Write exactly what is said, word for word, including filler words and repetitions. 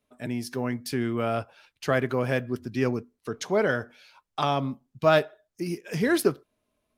and he's going to uh, try to go ahead with the deal with for Twitter. Um, but he, here's the